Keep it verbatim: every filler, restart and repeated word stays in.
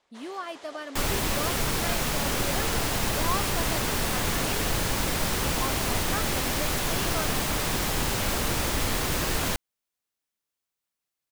यो आइतबार मैले